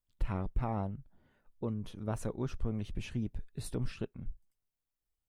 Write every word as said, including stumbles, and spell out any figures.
Tarpan und was er ursprünglich beschrieb, ist umstritten.